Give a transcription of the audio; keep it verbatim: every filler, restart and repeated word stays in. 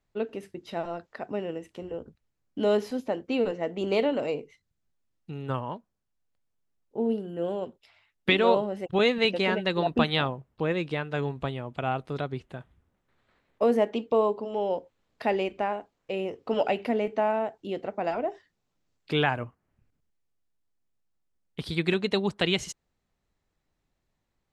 lo que he escuchado acá. Bueno, no es que no, no es sustantivo, o sea, dinero no es. No, Uy, no, no, pero José, puede creo que que me ande da la pista. acompañado, puede que ande acompañado, para darte otra pista. O sea, tipo como caleta, eh, como hay caleta y otra palabra. Claro. Es que yo creo que te gustaría si